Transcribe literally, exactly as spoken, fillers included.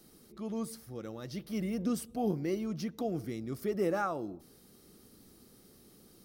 veículos foram adquiridos por meio de convênio federal.